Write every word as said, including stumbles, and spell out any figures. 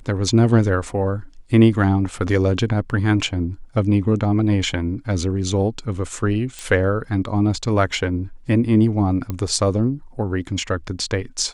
There was never, therefore, any ground for the alleged apprehension of Negro domination as a result of a free, fair, and honest election in any one of the Southern or Reconstructed states.